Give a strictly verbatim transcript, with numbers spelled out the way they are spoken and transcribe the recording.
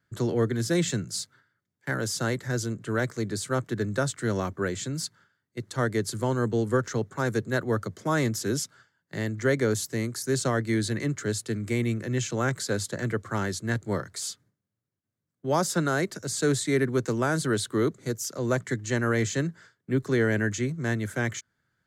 organizations. Parasite hasn't directly disrupted industrial operations. It targets vulnerable virtual private network appliances, and Dragos thinks this argues an interest in gaining initial access to enterprise networks. Wassonite, associated with the Lazarus Group, hits electric generation, nuclear energy, manufacturing,